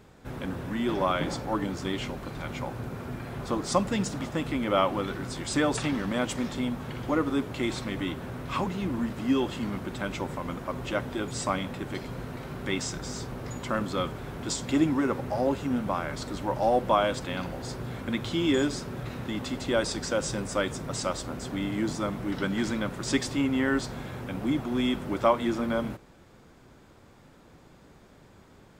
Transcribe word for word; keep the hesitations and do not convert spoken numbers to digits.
and realize organizational potential. So some things to be thinking about, whether it's your sales team, your management team, whatever the case may be. How do you reveal human potential from an objective scientific basis in terms of just getting rid of all human bias, because we're all biased animals. And the key is the T T I Success Insights assessments. We use them, we've been using them for sixteen years, and we believe without using them,